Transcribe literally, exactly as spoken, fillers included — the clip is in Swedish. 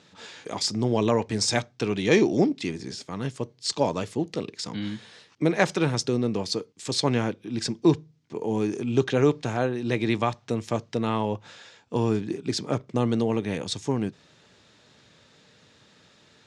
Alltså nålar och pincetter, och det gör ju ont givetvis, för han har ju fått skada i foten liksom. Mm. Men efter den här stunden då så får Sonja liksom upp och luckrar upp det här, lägger i vatten fötterna och, och liksom öppnar med nål och grejer, och så får hon ut